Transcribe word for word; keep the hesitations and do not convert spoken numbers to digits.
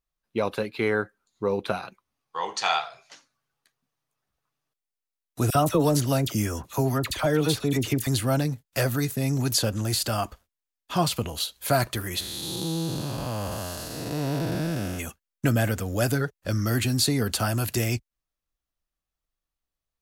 Y'all take care. Roll Tide. Roll Tide. Without the ones like you, who work tirelessly to keep things running, everything would suddenly stop. Hospitals, factories, no matter the weather, emergency, or time of day,